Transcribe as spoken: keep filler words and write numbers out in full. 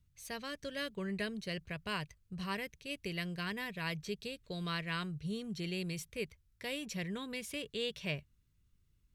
Savatula Gundam जलप्रपात भारत के तेलंगाना राज्य के कोमाराम भीम जिले में स्थित कई झरनों में से एक है।